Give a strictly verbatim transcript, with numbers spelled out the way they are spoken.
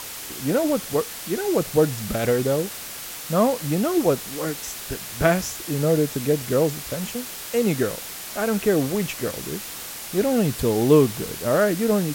You know what work? You know what works better though? No, you know what works the best in order to get girls' attention? Any girl. I don't care which girl, dude. You don't need to look good, alright? You don't need